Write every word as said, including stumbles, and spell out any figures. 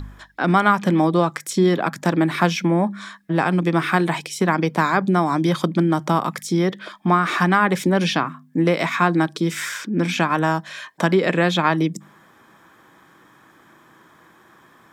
ما نعطي الموضوع كتير أكتر من حجمه، لأنه بمحل رح يصير عم بيتعبنا وعم بياخد منا طاقة كتير، وما حنعرف نرجع نلاقي حالنا كيف نرجع على طريق الرجعة اللي